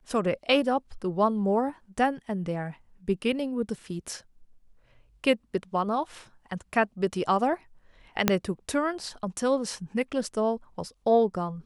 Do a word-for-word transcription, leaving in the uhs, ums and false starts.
So they ate up the one more then and there, beginning with the feet. Kit bit one off, and Kat bit the other, and they took turns until the Saint Nicholas doll was all gone.